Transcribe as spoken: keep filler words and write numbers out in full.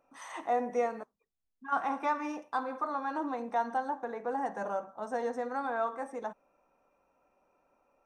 Entiendo. No, es que a mí, a mí por lo menos me encantan las películas de terror. O sea, yo siempre me veo que si las